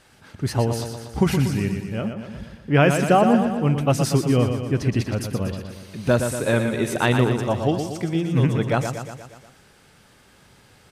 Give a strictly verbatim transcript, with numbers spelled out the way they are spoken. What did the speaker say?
durchs Haus huschen sehen. Ja? Wie heißt die Dame und was ist so ihr, ihr Tätigkeitsbereich? Das ähm, ist eine unserer Hosts gewesen, unsere Gast.